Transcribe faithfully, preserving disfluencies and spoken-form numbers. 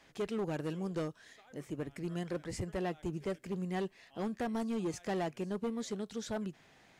cualquier lugar del mundo. El cibercrimen representa la actividad criminal a un tamaño y escala que no vemos en otros ámbitos.